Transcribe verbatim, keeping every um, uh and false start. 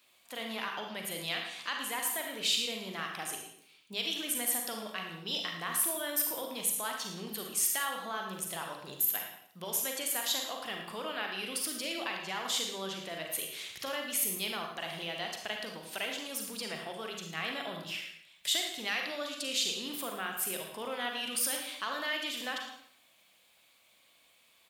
a obmedzenia, aby zastavili šírenie nákazy. Nevyhli sme sa tomu ani my a na Slovensku odnes platí núdzový stav, hlavne v zdravotníctve. Vo svete sa však okrem koronavírusu dejú aj ďalšie dôležité veci, ktoré by si nemal prehliadať, preto vo Fresh News budeme hovoriť najmä o nich. Všetky najdôležitejšie informácie o koronavíruse ale nájdeš v našom